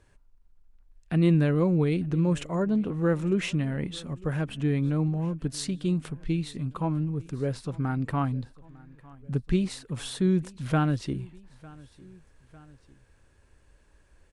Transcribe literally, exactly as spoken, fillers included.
And in their own way, the most ardent of revolutionaries are perhaps doing no more but seeking for peace in common with the rest of mankind. The peace of soothed vanity.